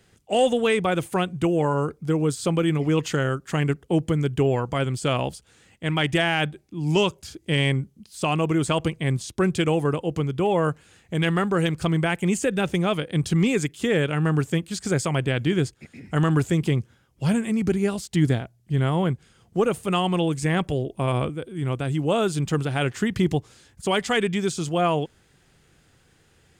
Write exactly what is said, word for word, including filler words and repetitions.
all the way by the front door, there was somebody in a wheelchair trying to open the door by themselves. And my dad looked and saw nobody was helping and sprinted over to open the door. And I remember him coming back and he said nothing of it. And to me as a kid, I remember thinking, just because I saw my dad do this, I remember thinking, why didn't anybody else do that? You know, and what a phenomenal example, uh, that, you know, that he was in terms of how to treat people. So I try to do this as well.